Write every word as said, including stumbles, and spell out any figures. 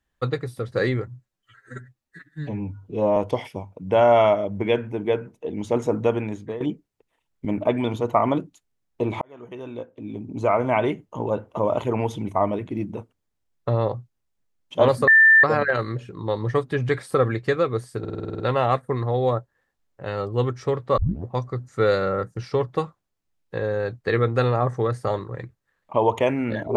مدغشقر تقريبا. كان يا تحفة ده، بجد بجد المسلسل ده بالنسبة لي من أجمل المسلسلات اللي اتعملت. الحاجة الوحيدة اللي, اللي مزعلاني عليه هو هو آخر موسم اللي اتعمل الجديد ده. اه. مش انا عارف الصراحه ده. يعني مش ما ما شفتش ديكستر قبل كده، بس اللي انا عارفه ان هو آه، ضابط شرطه محقق في في الشرطه. آه، تقريبا ده اللي انا عارفه بس عنه يعني. هو كان